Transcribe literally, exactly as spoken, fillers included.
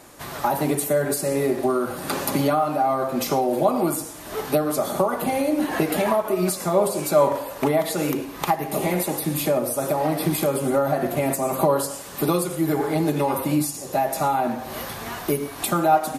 I think it's fair to say that we're beyond our control. One was, there was a hurricane that came off the East Coast, and so we actually had to cancel two shows. It's like the only two shows we've ever had to cancel. And of course, for those of you that were in the Northeast at that time, it turned out to be